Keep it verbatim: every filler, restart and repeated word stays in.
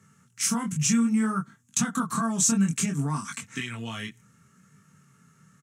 Trump Junior, Tucker Carlson, and Kid Rock. Dana White.